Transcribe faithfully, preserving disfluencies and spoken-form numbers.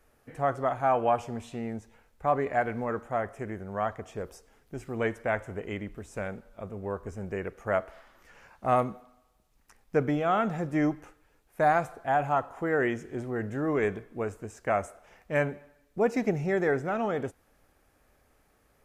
It talks about how washing machines probably added more to productivity than rocket ships. This relates back to the eighty percent of the work is in data prep. Um, the beyond Hadoop fast ad hoc queries is where Druid was discussed. And what you can hear there is not only a